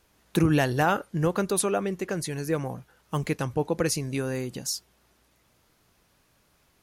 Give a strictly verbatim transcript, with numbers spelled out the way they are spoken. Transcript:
True La La no cantó solamente canciones de amor, aunque tampoco prescindió de ellas.